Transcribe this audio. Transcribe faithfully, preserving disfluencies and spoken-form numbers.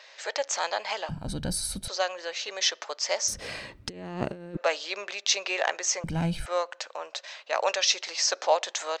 wird der Zahn dann heller. Also das ist sozusagen dieser chemische Prozess, der äh, bei jedem Bleaching-Gel ein bisschen gleich wirkt und ja unterschiedlich supported wird.